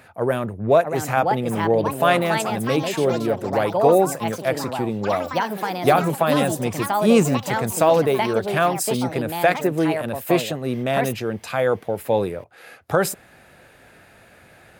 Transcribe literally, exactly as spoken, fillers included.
around what around is happening what is in the world of finance, finance and make sure that you have the right goals and you're executing well. well. Yahoo Finance, Yahoo Finance makes it easy to consolidate your accounts so you can effectively and efficiently manage your entire portfolio. Personally,